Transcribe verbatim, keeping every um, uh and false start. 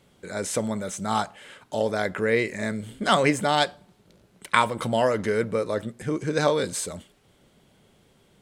as someone that's not all that great. And no, he's not Alvin Kamara good, but like who who the hell is? So